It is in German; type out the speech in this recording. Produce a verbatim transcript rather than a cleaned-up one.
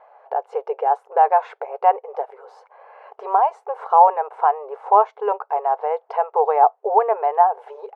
erzählte Gerstenberger später in Interviews. Die meisten Frauen empfanden die Vorstellung einer Welt temporär ohne Männer wie